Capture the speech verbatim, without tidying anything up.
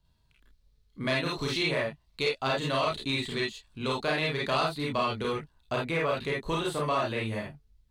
ਮੈਨੂੰ ਖੁਸ਼ੀ ਹੈ ਕਿ ਅੱਜ ਨੌਰਥ ਈਸਟ ਵਿੱਚ ਲੋਕਾਂ ਨੇ ਵਿਕਾਸ ਦੀ ਬਾਗਡੋਰ ਅੱਗੇ ਵਧ ਕੇ ਖੁਦ ਸੰਭਾਲ ਲਈ ਹੈ।